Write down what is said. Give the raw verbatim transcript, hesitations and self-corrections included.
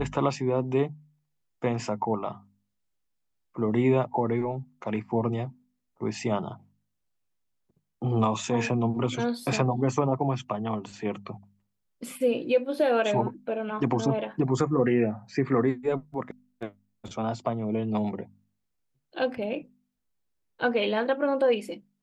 está la ciudad de Pensacola, Florida, Oregon, California, Luisiana. No sé, ese nombre, su- No ese sé. nombre suena como español, ¿cierto? Sí, yo puse Su- Oregon, pero no, Yo puse, no era. yo puse Florida. Sí, Florida porque suena español el nombre. Ok. Ok, la otra pregunta dice,